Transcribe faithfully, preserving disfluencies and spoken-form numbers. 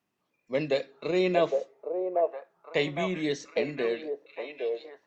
When the reign of Tiberius ended,